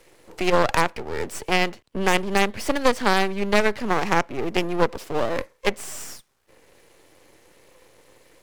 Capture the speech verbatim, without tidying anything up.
feel afterwards. And ninety-nine percent of the time, you never come out happier than you were before. It's